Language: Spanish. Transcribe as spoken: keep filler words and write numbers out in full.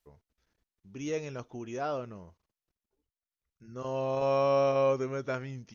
¿Brillan en la oscuridad o no? No, te me estás mintiendo.